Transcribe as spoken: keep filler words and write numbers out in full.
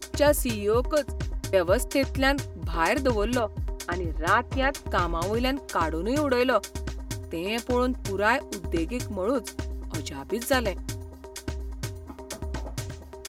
च्या सी ई ओ कच वेवस्थेंतल्यान भायर दवरलो आनी रातयांत कामावयल्यान काडूनय उडयलो तें पळोवन पुराय उद्देगीक मळूच अजापीत जालें.